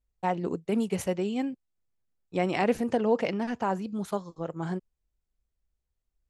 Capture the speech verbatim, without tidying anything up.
اللي قدامي جسديا. يعني عارف انت اللي هو كأنها تعذيب مصغر. ما